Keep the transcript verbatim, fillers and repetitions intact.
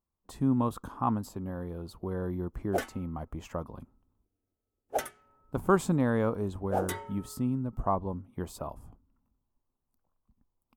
two most common scenarios where your peer's team might be struggling. The first scenario is where you've seen the problem yourself.